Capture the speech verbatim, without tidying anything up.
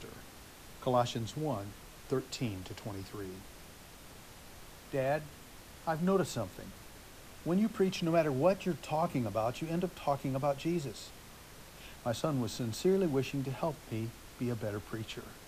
Colossians one, thirteen to twenty-three. Dad, I've noticed something. When you preach, no matter what you're talking about, you end up talking about Jesus. My son was sincerely wishing to help me be a better preacher.